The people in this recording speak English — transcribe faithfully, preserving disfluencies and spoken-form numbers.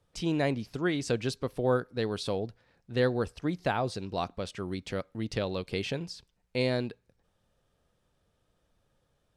nineteen ninety-three, so just before they were sold, there were three thousand Blockbuster retail, retail locations. And